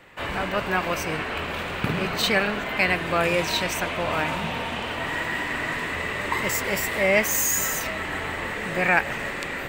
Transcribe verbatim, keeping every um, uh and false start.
Abot na ko si Mitchell kaya nagbayad siya sa kuan S S S Gra.